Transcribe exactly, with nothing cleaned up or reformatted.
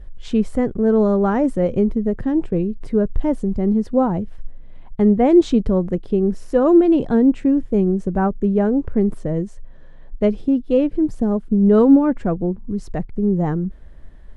she sent little Eliza into the country to a peasant and his wife, and then she told the king so many untrue things about the young princes that he gave himself no more trouble respecting them.